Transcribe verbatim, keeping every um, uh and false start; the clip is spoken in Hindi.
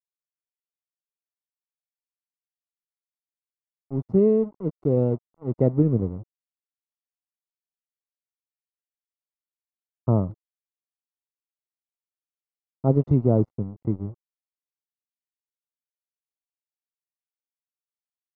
उसे एक कैडबरी मिलेगा। हाँ अच्छा ठीक है, आइसक्रीम ठीक है।